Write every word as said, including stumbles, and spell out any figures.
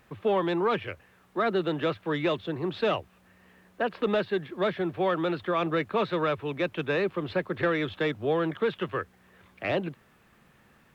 reform in Russia, rather than just for Yeltsin himself. That's the message Russian Foreign Minister Andrei Kozyrev will get today from Secretary of State Warren Christopher. And